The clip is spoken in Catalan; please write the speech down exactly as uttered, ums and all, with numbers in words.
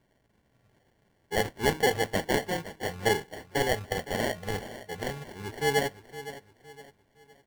Las tiendas de patatas en Meta suelen preparar nuevos alimentos y jugar